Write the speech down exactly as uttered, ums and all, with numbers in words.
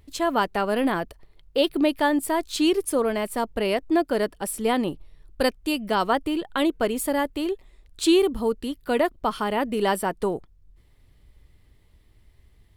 च्या वातावरणात एकमेकांचा चीर चोरण्याचा प्रयत्न करत असल्याने प्रत्येक गावातील आणि परिसरातील चीरभोवती कडक पहारा दिला जातो.